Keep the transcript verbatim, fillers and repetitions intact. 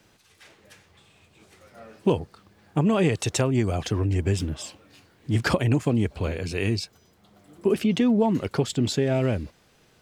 Look, I'm not here to tell you how to run your business. You've got enough on your plate as it is. But if you do want a custom C R M,